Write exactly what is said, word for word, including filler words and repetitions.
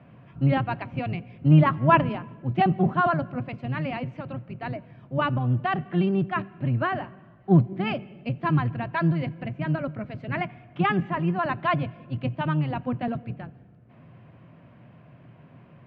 ni las vacaciones, ni las guardias. Usted ha empujado a los profesionales a irse a otros hospitales o a montar clínicas privadas. Usted está maltratando y despreciando a los profesionales que han salido a la calle y que estaban en la puerta del hospital.